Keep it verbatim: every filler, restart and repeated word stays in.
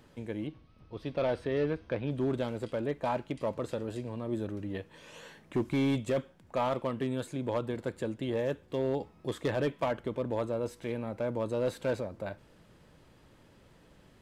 करी, उसी तरह से कहीं दूर जाने से पहले कार की प्रॉपर सर्विसिंग होना भी ज़रूरी है, क्योंकि जब कार कॉन्टीन्यूसली बहुत देर तक चलती है तो उसके हर एक पार्ट के ऊपर बहुत ज़्यादा स्ट्रेन आता है, बहुत ज़्यादा स्ट्रेस आता है।